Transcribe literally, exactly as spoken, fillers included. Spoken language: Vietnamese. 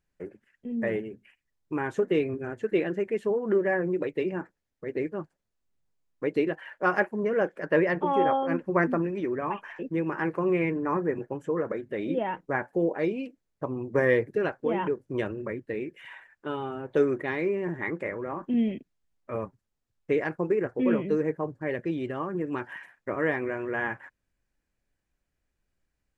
Ừ. Thì mà số tiền số tiền anh thấy cái số đưa ra như bảy tỷ ha, bảy tỷ phải không? bảy tỷ là à, anh không nhớ là tại vì anh cũng chưa đọc, Ờ, anh không quan tâm đến cái vụ đó, nhưng mà anh có nghe nói về một con số là bảy tỷ dạ, và cô ấy cầm về, tức là cô ấy dạ, được nhận bảy tỷ ờ, từ cái hãng kẹo đó. ừ, Ờ, thì anh không biết là cô có đầu ừ, tư hay không hay là cái gì đó, nhưng mà rõ ràng rằng là